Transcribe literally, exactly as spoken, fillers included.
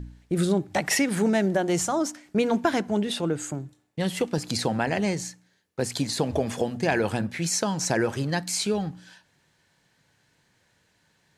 Ils vous ont taxé vous-même d'indécence, mais ils n'ont pas répondu sur le fond. Bien sûr, parce qu'ils sont mal à l'aise, parce qu'ils sont confrontés à leur impuissance, à leur inaction.